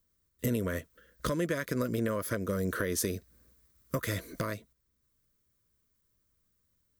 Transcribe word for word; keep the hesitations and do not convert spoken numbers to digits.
Anyway, call me back and let me know if I'm going crazy. Okay, bye.